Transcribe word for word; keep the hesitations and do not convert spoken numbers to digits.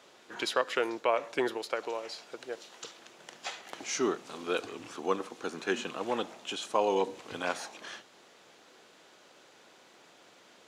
disruption, but things will stabilize. Yeah. Sure. That was a wonderful presentation. I want to just follow up and ask